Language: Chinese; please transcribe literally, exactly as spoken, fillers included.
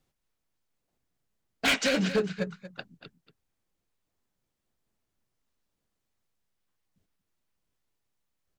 对对对对，